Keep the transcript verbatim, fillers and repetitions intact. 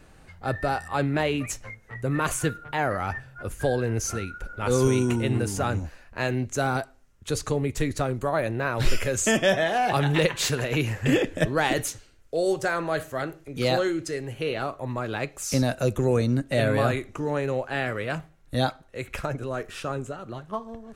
Uh, but I made the massive error of falling asleep last Ooh. week in the sun. And uh, just call me Two-Tone Brian now, because I'm literally red all down my front, including yep. here on my legs. In a, a groin area. In my groinal area. Yeah. It kind of like shines up like, oh.